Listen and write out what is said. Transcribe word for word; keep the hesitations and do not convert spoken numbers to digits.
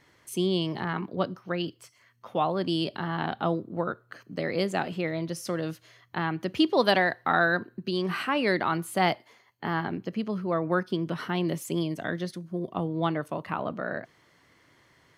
seeing um, what great quality uh, a work there is out here, and just sort of um, the people that are are being hired on set, um, the people who are working behind the scenes are just w- a wonderful caliber.